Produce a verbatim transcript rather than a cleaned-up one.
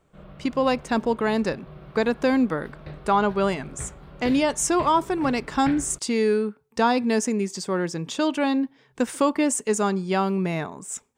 People like Temple Grandin, Greta Thunberg, Donna Williams. And yet, so often when it comes to diagnosing these disorders in children, the focus is on young males.